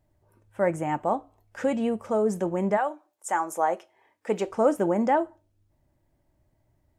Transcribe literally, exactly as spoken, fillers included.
For example, could you close the window? Sounds like, could you close the window?